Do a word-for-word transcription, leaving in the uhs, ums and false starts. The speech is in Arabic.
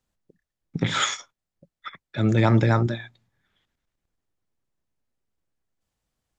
جامدة جامدة جامدة يعني.